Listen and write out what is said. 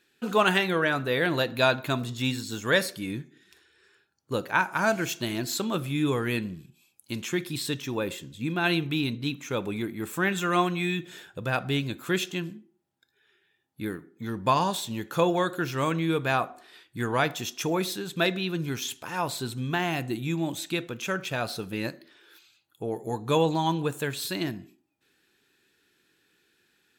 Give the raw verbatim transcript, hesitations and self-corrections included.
I'm going to hang around there and let God come to Jesus' rescue. Look, I, I understand some of you are in in tricky situations. You might even be in deep trouble. Your your friends are on you about being a Christian. Your your boss and your coworkers are on you about your righteous choices. Maybe even your spouse is mad that you won't skip a church house event or or go along with their sin.